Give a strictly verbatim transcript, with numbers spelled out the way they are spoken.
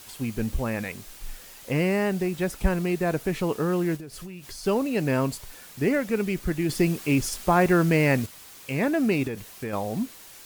we've been planning. And they just kind of made that official earlier this week. Sony announced they are going to be producing a Spider-Man animated film